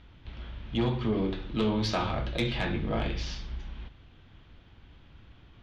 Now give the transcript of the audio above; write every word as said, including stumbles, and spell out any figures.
York Road, Lower Sahat and Canning Rise.